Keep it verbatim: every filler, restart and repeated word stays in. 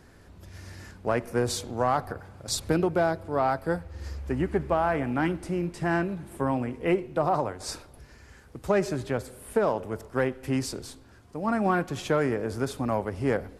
Like this rocker, a spindleback rocker that you could buy in nineteen ten for only eight dollars. The place is just filled with great pieces. The one I wanted to show you is this one over here.